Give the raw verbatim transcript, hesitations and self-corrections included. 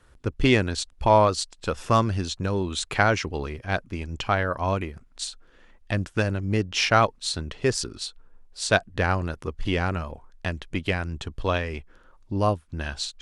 The pianist paused to thumb his nose casually at the entire audience, and then amid shouts and hisses, sat down at the piano and began to play Love Nest.